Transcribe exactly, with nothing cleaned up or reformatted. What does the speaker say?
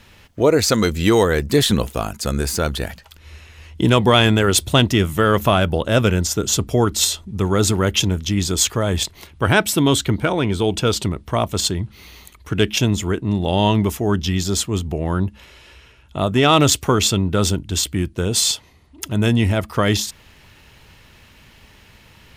What are some of your additional thoughts on this subject? You know, Brian, there is plenty of verifiable evidence that supports the resurrection of Jesus Christ. Perhaps the most compelling is Old Testament prophecy, predictions written long before Jesus was born. Uh, the honest person doesn't dispute this. And then you have Christ